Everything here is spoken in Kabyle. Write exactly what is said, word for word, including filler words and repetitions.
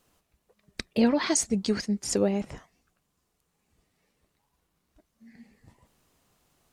Iṛuḥ-as deg yiwet n teswiɛt.